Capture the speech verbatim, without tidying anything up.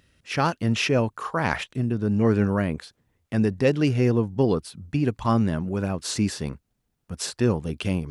Shot and shell crashed into the Northern ranks, and the deadly hail of bullets beat upon them without ceasing. But still they came.